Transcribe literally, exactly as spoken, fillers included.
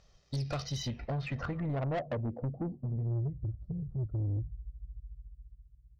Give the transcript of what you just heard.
Il participe ensuite régulièrement à des concours organisés par King point com.